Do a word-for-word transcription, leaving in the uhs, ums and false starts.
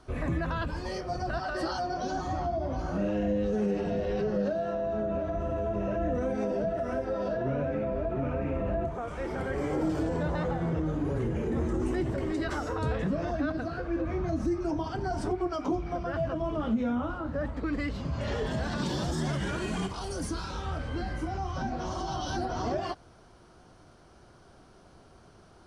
Sing noch mal andersrum und dann gucken wir mal, wer gewonnen hat hier. Du nicht. Alles hart! Let's go!